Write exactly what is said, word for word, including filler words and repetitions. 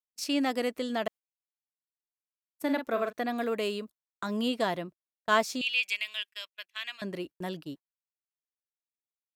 കാശി നഗരത്തിൽ നടക്കുന്ന വികസന പ്രവർത്തനങ്ങളുടെയും അംഗീകാരം കാശിയിലെ ജനങ്ങൾക്ക് പ്രധാനമന്ത്രി നൽകി.